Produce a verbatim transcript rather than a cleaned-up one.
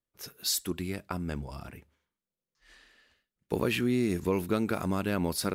studie a memoáry. Považuji Wolfganga Amadea Mozarta